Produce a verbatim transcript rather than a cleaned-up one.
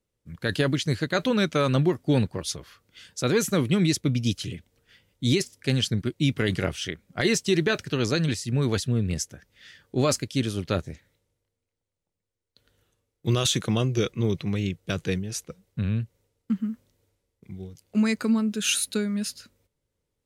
Как и обычный хакатон, это набор конкурсов. Соответственно, в нем есть победители. Есть, конечно, и проигравшие. А есть те ребята, которые заняли седьмое и восьмое место. У вас какие результаты? У нашей команды, ну вот у моей пятое место. Угу. Угу. Вот. У моей команды шестое место.